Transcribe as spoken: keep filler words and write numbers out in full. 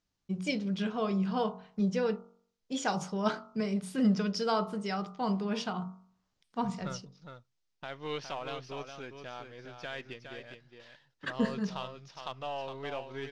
你记住之后，以后你就一小撮，每一次你就知道自己要放多少，放下去。哼哼，还不如少量多次的加，每次加一点点，然后尝尝到味道不对